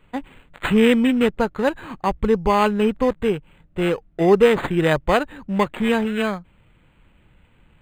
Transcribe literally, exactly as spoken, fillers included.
छे म्हीने तक्कर अपने बाल नेईं धोते ते ओह्दे सिरै पर मक्खियां हियां।